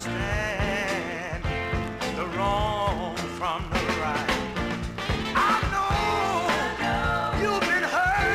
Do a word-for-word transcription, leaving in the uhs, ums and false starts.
stand the wrong from the right. I know, I know you've been hurt.